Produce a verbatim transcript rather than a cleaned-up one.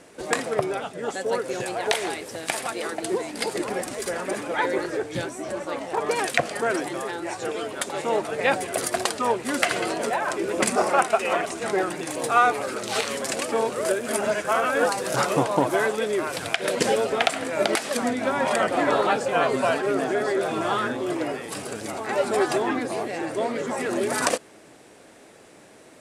That's like the only downside to the R V thing. Pirate is just is like ten pounds to make. So yeah. So here's um, so the cars are very linear. Too many guys are very non-linear. So as long as as long as you get linear.